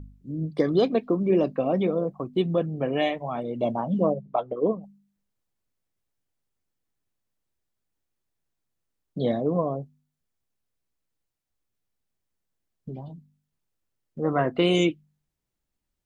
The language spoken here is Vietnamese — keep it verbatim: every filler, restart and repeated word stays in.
Ừm, cảm giác nó cũng như là cỡ như ở Hồ Chí Minh mà ra ngoài Đà Nẵng thôi, bằng nửa. Dạ đúng rồi. Đó. Nhưng mà cái